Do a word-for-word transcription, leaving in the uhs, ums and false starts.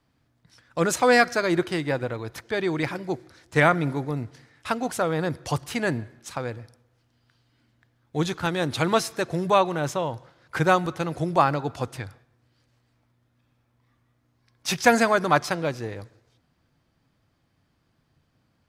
어느 사회학자가 이렇게 얘기하더라고요. 특별히 우리 한국, 대한민국은, 한국 사회는 버티는 사회래. 오죽하면 젊었을 때 공부하고 나서 그 다음부터는 공부 안 하고 버텨요. 직장 생활도 마찬가지예요.